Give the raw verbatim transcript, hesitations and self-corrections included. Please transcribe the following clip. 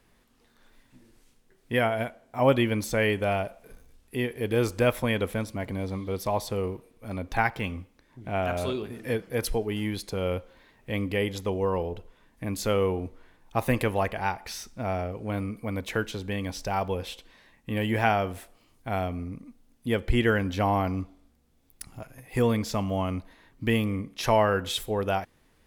Yeah, I would even say that it, it is definitely a defense mechanism, but it's also an attacking. Uh, Absolutely. It, it's what we use to engage the world. And so I think of like Acts, uh, when, when the church is being established, you know, you have, um, you have Peter and John uh, healing someone, being charged for that.